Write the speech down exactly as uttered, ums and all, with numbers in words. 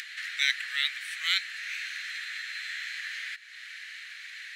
Back around the front.